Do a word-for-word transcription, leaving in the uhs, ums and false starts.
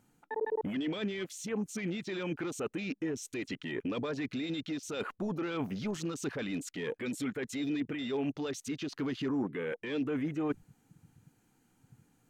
Внимание всем ценителям красоты и эстетики! На базе клиники Сахпудра в Южно-Сахалинске консультативный прием пластического хирурга, эндовидео...